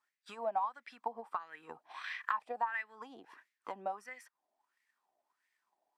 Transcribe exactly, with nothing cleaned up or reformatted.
you and all the people who follow you. After that I will leave." Then Moses